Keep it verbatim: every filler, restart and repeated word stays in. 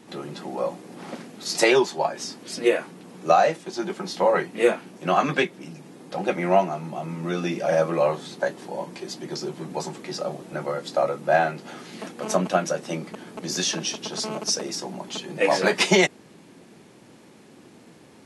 doing too well. Sales-wise. Yeah. Life is a different story. Yeah. You know, I'm a big... Don't get me wrong, I'm I'm really... I have a lot of respect for Kiss, because if it wasn't for Kiss, I would never have started a band. But sometimes I think musicians should just not say so much in exactly. public.